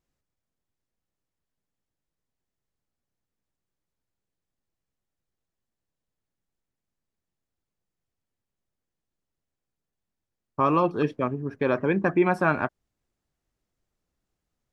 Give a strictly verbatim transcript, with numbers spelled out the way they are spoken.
خلاص قشطة، مفيش مشكلة. طب انت في مثلا